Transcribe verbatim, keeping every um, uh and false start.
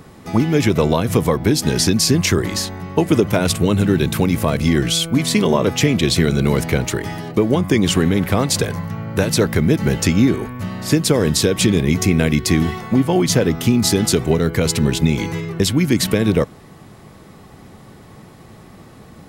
We measure the life of our business in centuries. Over the past one hundred twenty-five years, we've seen a lot of changes here in the North Country. But one thing has remained constant. That's our commitment to you. Since our inception in eighteen ninety-two, we've always had a keen sense of what our customers need. As we've expanded our